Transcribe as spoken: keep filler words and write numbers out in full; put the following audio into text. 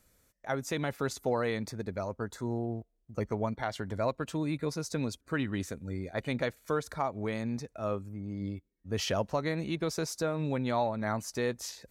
I would say my first foray into the developer tool, like the one Password developer tool ecosystem, was pretty recently. I think I first caught wind of the the Shell plugin ecosystem when y'all announced it